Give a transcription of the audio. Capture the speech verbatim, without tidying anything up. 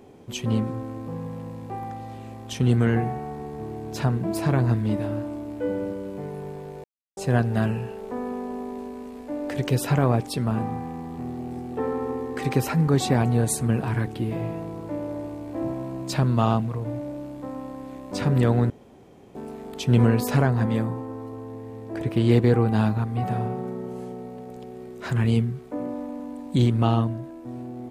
주님, 주님을 참 사랑합니다. 지난날 그렇게 살아왔지만 그렇게 산 것이 아니었음을 알았기에 참 마음으로, 참 영혼 주님을 사랑하며 그렇게 예배로 나아갑니다. 하나님, 이 마음